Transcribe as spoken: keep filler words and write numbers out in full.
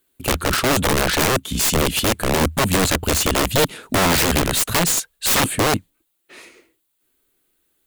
quelque chose dans le gel qui signifiait que nous pouvions apprécier la vie ou gérer le stress sans fumer.